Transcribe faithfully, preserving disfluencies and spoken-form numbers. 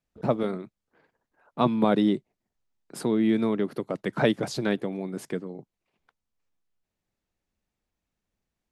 多分あんまりそういう能力とかって開花しないと思うんですけど、